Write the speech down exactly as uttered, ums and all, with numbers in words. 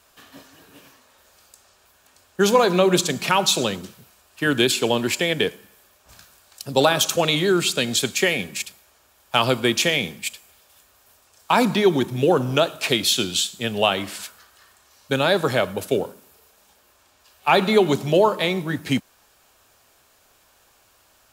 Here's what I've noticed in counseling. Hear this, you'll understand it. In the last twenty years, things have changed. How have they changed? I deal with more nutcases in life than I ever have before. I deal with more angry people